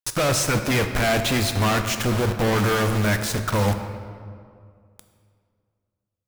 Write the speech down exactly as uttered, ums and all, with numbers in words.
It's thus that the Apaches marched to the border of Mexico.